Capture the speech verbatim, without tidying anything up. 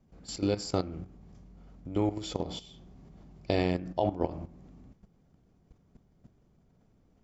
Selsun, Novosource, and Omron.